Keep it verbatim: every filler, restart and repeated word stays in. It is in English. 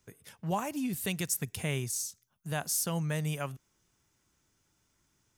Why do you think it's the case that so many of